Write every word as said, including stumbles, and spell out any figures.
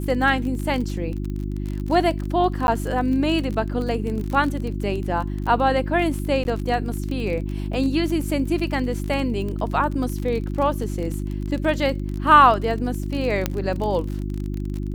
the nineteenth century. Weather forecasts are made by collecting quantitative data about the current state of the atmosphere and using scientific understanding of atmospheric processes to project how the atmosphere will evolve.